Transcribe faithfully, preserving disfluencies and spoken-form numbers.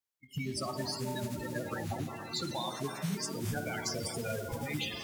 The key is obviously known in every home, so Bob will easily have access to that information.